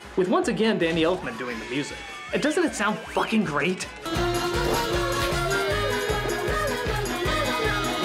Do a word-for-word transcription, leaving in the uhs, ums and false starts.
with once again Danny Elfman doing the music. And doesn't it sound fucking great?